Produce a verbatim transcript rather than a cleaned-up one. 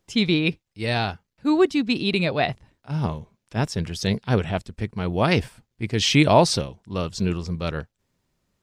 T V. Yeah. Who would you be eating it with? Oh, that's interesting. I would have to pick my wife because she also loves noodles and butter.